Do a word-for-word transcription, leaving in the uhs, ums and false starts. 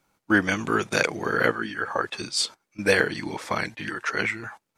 Remember that wherever your heart is, there you will find your treasure.